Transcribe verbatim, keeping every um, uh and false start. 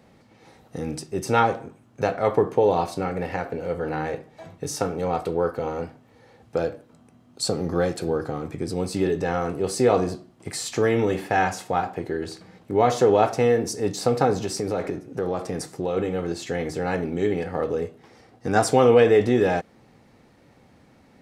And it's not, that upward pull-off's not going to happen overnight. It's something you'll have to work on, but something great to work on, because once you get it down, you'll see all these extremely fast flat pickers. You watch their left hands, it sometimes it just seems like it, their left hand's floating over the strings. They're not even moving it hardly. And that's one of the ways they do that.